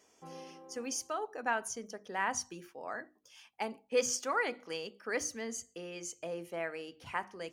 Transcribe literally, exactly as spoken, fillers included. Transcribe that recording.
So we spoke about Sinterklaas before, and historically, Christmas is a very Catholic